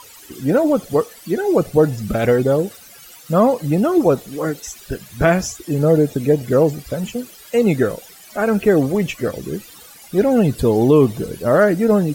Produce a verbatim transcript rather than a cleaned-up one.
You know what work? You know what works better though? No, you know what works the best in order to get girls' attention? Any girl. I don't care which girl, dude. You don't need to look good, alright? You don't need